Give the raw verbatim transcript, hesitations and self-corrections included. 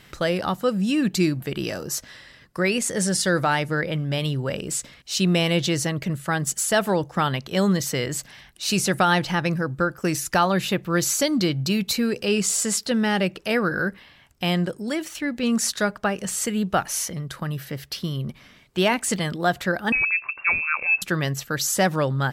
play off of YouTube videos. Grace is a survivor in many ways. She manages and confronts several chronic illnesses. She survived having her Berkeley scholarship rescinded due to a systematic error and lived through being struck by a city bus in twenty fifteen. The accident left her un- instruments for several months.